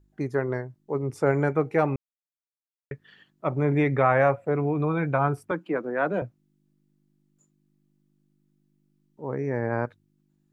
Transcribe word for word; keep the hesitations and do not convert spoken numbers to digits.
Teacher ने, उन sir ने तो क्या अपने लिए गाया, फिर वो उन्होंने डांस तक किया था, याद है? वही है यार।